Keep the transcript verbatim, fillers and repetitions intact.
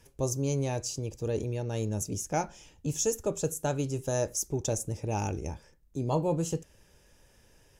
pozmieniać niektóre imiona i nazwiska i wszystko przedstawić we współczesnych realiach. I mogłoby się